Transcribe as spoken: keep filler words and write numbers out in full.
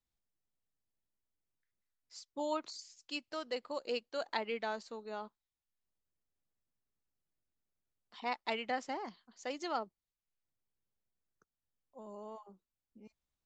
Sports की तो देखो, एक तो एडिडास हो गया। है, एडिडास है। सही जवाब। ओ।